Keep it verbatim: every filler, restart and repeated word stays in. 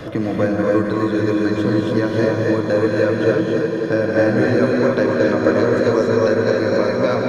आपके मोबाइल में टोटली जो मेंशन किया है वो डायरेक्टली आप जो है मैनुअली आपको टाइप करना पड़ेगा। उसके बाद टाइप करने के बाद